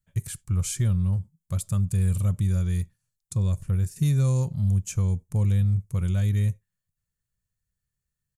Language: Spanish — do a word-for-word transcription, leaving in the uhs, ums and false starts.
explosión, ¿no? Bastante rápida de todo ha florecido, mucho polen por el aire.